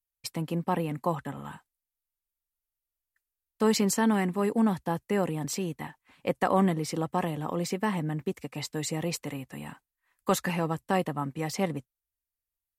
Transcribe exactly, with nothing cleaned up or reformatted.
toistenkin parien kohdalla. Toisin sanoen voi unohtaa teorian siitä, että onnellisilla pareilla olisi vähemmän pitkäkestoisia ristiriitoja, koska he ovat taitavampia selvittämään